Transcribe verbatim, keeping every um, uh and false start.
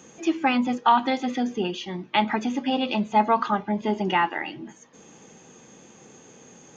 to France's Authors Association and participated in several conferences and gatherings.